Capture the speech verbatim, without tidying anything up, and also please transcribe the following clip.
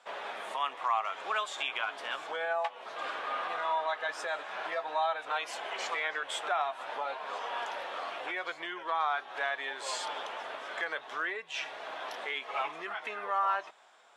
Fun product. What else do you got, Tim? Well, you know, like I said, we have a lot of nice standard stuff, but we have a new rod that is going to bridge a nymphing rod